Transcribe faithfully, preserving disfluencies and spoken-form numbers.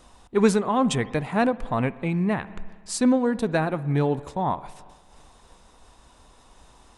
It was an object that had upon it a nap, similar to that of milled cloth.